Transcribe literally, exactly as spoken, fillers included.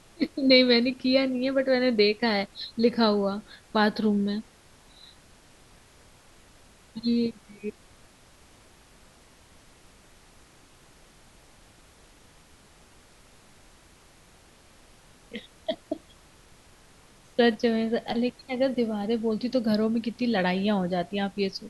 नहीं मैंने किया नहीं है, बट मैंने देखा है लिखा हुआ बाथरूम में। ये सच में, लेकिन अगर दीवारें बोलती तो घरों में कितनी लड़ाइयाँ हो जाती हैं, आप ये सोचो।